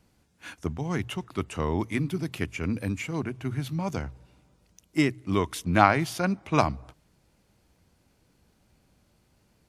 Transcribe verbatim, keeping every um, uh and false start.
The boy took the toe into the kitchen and showed it to his mother. "It looks nice and plump."